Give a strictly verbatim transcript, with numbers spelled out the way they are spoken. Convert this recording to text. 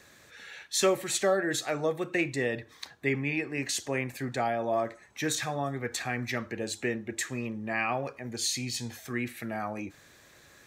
So for starters, I love what they did. They immediately explained through dialogue just how long of a time jump it has been between now and the season three finale.